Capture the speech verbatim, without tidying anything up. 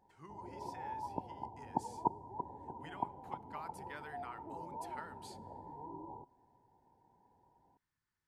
who he says he is. We don't put God together in our own terms.